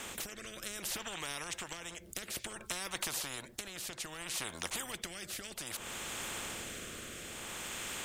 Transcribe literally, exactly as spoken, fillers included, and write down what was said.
criminal and civil matters, providing expert advocacy in any situation. The Fear with Dwight Schulte.